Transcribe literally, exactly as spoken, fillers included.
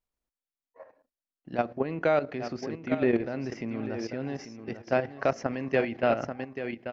La cuenca, que es susceptible de grandes inundaciones, está escasamente habitada.